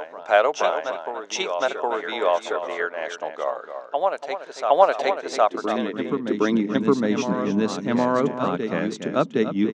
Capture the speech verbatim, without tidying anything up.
Pat O'Brien, Chief Medical Review Officer of the Air National Guard. I want to take this, I want to take this opportunity to bring you information in this M R O podcast to update you